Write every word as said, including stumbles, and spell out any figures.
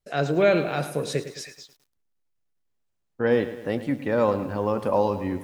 as well as for citizens. Great. Thank you, Gil, and hello to all of you.